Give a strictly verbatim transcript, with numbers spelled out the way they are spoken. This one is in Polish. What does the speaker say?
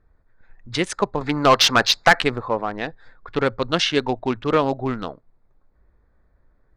Dziecko powinno otrzymać takie wychowanie, które podnosi jego kulturę ogólną.